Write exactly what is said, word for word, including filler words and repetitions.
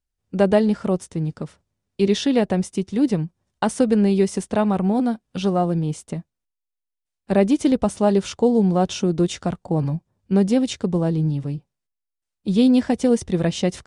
до дальних родственников, и решили отомстить людям, особенно ее сестра Мормона желала мести. Родители послали в школу младшую дочь Каркону, но девочка была ленивой. Ей не хотелось превращать в